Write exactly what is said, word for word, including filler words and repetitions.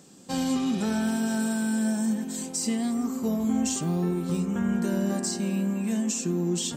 鲜红手印的情缘书上，